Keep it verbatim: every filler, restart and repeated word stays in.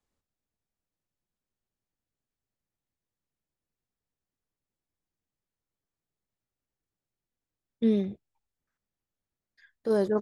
嗯，对，就